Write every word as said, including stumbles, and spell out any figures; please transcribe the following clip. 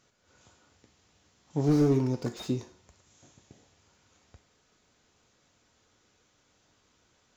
Вызови мне такси.